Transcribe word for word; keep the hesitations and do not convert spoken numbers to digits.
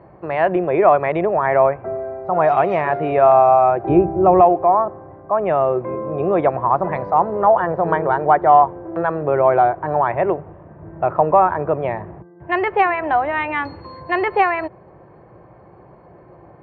Mẹ đi Mỹ rồi, mẹ đi nước ngoài rồi. Xong rồi ở nhà thì uh, chỉ lâu lâu có có nhờ những người dòng họ, xong hàng xóm nấu ăn xong mang đồ ăn qua cho. Năm vừa rồi là ăn ở ngoài hết luôn, là không có ăn cơm nhà. Năm tiếp theo em nấu cho anh ăn. Năm tiếp theo em